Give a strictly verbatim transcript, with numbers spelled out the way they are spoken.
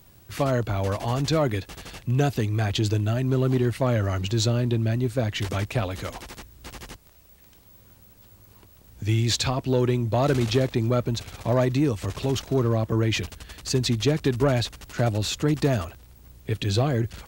Firepower on target, nothing matches the nine millimeter firearms designed and manufactured by Calico. These top-loading, bottom-ejecting weapons are ideal for close-quarter operation, since ejected brass travels straight down. If desired,